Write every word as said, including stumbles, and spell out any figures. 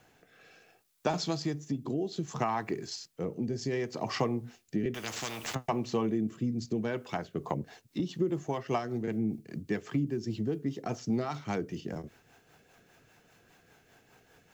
Das, was jetzt die große Frage ist, und es ist ja jetzt auch schon die Rede davon, Trump soll den Friedensnobelpreis bekommen. Ich würde vorschlagen, wenn der Friede sich wirklich als nachhaltig erweist,